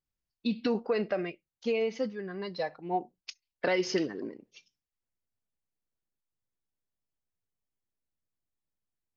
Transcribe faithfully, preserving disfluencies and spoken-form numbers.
Y tú cuéntame, ¿qué desayunan allá como tradicionalmente?